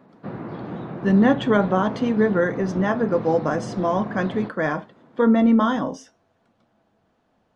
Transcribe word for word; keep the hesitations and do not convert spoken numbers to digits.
The Netravati River is navigable by small country craft for many miles.